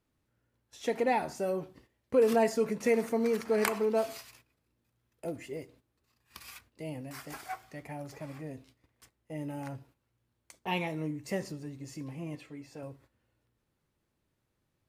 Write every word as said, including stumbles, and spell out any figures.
Let's check it out. So put a nice little container for me. Let's go ahead and open it up. Oh shit. Damn, that that, that kind was kind of good. And uh, I ain't got no utensils, as you can see my hands free, so